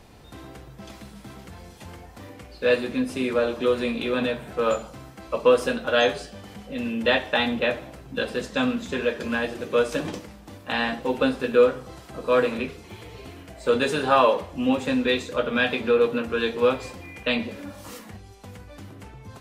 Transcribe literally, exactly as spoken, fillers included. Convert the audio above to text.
So as you can see, while closing, even if uh, a person arrives in that time gap, the system still recognizes the person and opens the door accordingly. So this is how motion based automatic door opener project works. Thank you.